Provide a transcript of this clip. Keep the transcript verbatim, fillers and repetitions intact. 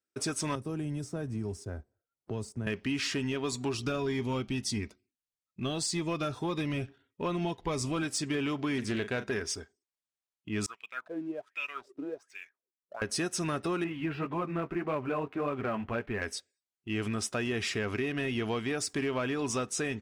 Отец Анатолий не садился. Постная пища не возбуждала его аппетит. Но с его доходами он мог позволить себе любые деликатесы. Из-за потакания второй страсти отец Анатолий ежегодно прибавлял килограмм по пять, и в настоящее время его вес перевалил за центнер.